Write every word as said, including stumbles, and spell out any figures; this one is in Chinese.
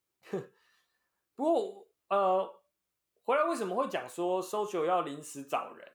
不过呃，回来为什么会讲说 social 要临时找人？